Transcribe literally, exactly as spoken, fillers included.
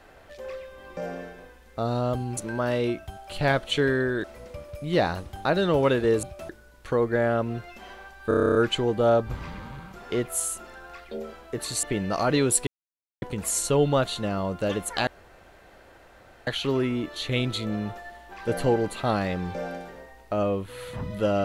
Um, my capture, yeah, I don't know what it is, program for Virtual Dub. It's, it's just been, the audio is skipping so much now that it's actually changing the total time of the